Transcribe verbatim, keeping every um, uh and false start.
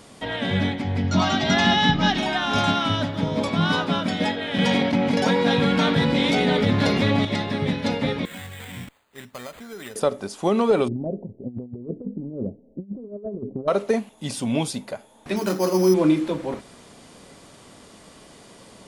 El Palacio de Bellas Artes fue uno de los marcos en donde Beto Pineda integraba de su arte y su música. Tengo un recuerdo muy bonito porque